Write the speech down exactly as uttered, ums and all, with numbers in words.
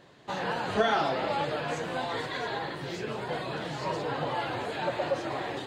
Proud.